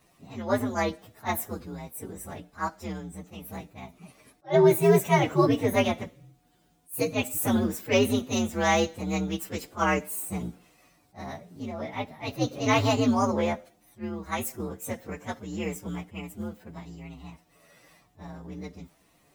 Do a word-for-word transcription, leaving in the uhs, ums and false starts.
And it wasn't like classical duets, it was like pop tunes and things like that. But it was, it was kind of cool because I got to sit next to someone who was phrasing things right, and then we'd switch parts, and, uh, you know, I, I think, and I had him all the way up through high school, except for a couple of years when my parents moved for about a year and a half. Uh, we lived in